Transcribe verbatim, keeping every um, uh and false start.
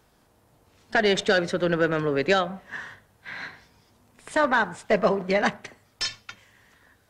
Tady ještě ale víc o tom nebudeme mluvit, jo? Co mám s tebou dělat?